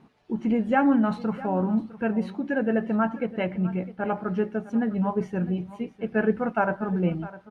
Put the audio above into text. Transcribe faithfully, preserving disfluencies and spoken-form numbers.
Utilizziamo il nostro forum per discutere delle tematiche tecniche, per la progettazione di nuovi servizi e per riportare problemi.